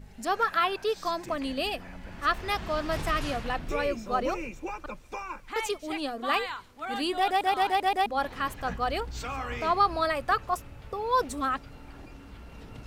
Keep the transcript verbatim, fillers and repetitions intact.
जब आईटी कम्पनीले आफ्ना कर्मचारीहरूलाई प्रयोग गर्यो पछि उनीहरूलाई हृदय बर्खास्त गर्यो तब मलाई त कस्तो झ्वाक